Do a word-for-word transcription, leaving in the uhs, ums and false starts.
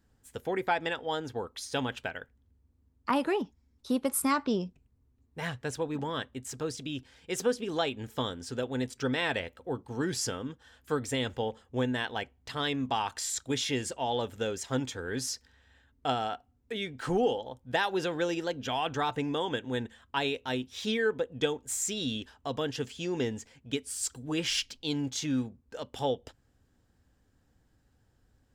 The forty-five minute ones work so much better. I agree. Keep it snappy. Yeah, that's what we want. It's supposed to be it's supposed to be light and fun so that when it's dramatic or gruesome, for example, when that like time box squishes all of those hunters, uh you cool. That was a really like jaw-dropping moment when I I hear but don't see a bunch of humans get squished into a pulp.